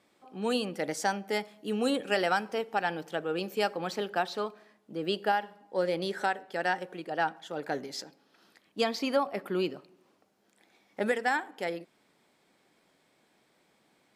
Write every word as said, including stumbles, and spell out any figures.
muy interesantes y muy relevantes para nuestra provincia, como es el caso de Vícar o de Níjar, que ahora explicará su alcaldesa. Y han sido excluidos. Es verdad que hay